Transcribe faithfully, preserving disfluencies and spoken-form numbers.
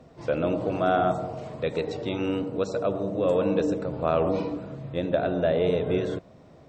sannan kuma daga cikin wasu abubuwa wanda suka faru yanda Allah ya yabe su